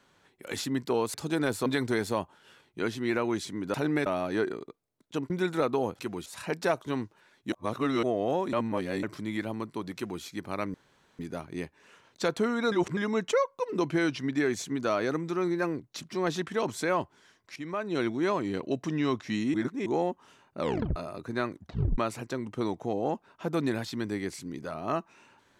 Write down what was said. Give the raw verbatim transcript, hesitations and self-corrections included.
열심히 또 터전에서 전쟁터에서 열심히 일하고 있습니다. 삶에 좀 힘들더라도 이렇게 보시 살짝 좀 걸고 연마야 분위기를 한번 또 느껴보시기 바랍니다. 예. 자, 토요일은 볼륨을 조금 높여 준비되어 있습니다. 여러분들은 그냥 집중하실 필요 없어요. 귀만 열고요. 예, 오픈 유어 귀 그리고 아, 그냥만 살짝 눕혀놓고 하던 일 하시면 되겠습니다.